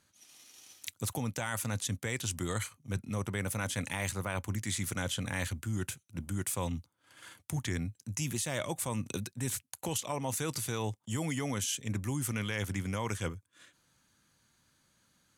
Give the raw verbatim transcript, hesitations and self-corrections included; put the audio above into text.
Dat commentaar vanuit Sint-Petersburg, met nota bene vanuit zijn eigen, dat waren politici vanuit zijn eigen buurt, de buurt van Poetin, die zei ook van, dit kost allemaal veel te veel jonge jongens in de bloei van hun leven die we nodig hebben.